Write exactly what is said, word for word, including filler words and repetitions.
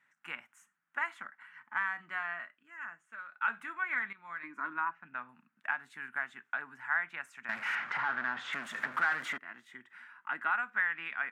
gets better. And uh, yeah, so I do my early mornings. I'm laughing though. Attitude of gratitude. It was hard yesterday to have an attitude, a gratitude attitude. I got up early. I